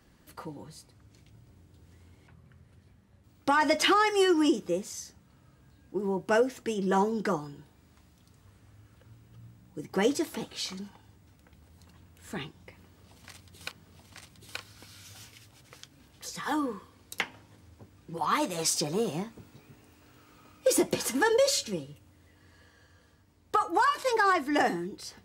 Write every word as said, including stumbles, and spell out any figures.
caused. By the time you read this, we will both be long gone. With great affection, Frank. So, why they're still here is a bit of a mystery. But one thing I've learned